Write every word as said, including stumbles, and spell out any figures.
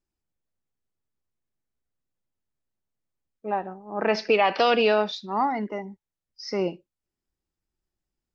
claro, o respiratorios, ¿no? Ente- sí,